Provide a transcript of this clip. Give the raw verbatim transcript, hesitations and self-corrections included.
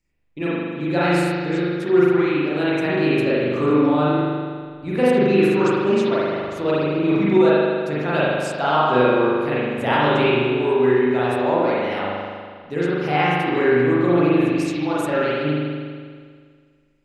You know, you guys, there's two or three Atlantic ten games that you could have won. You guys could be in first place right now. So, like, you know, people that, to kind of stop the, or kind of validate more where you guys are right now, there's a path to where you're going into the C one Saturday